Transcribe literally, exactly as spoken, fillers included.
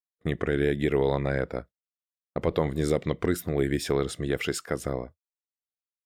не прореагировала на это, а потом внезапно прыснула и, весело рассмеявшись, сказала: